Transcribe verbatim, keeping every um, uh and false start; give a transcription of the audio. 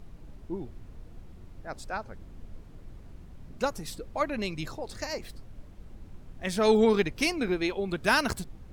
Oeh. Ja, het staat er. Dat is de ordening die God geeft. En zo horen de kinderen weer onderdanig te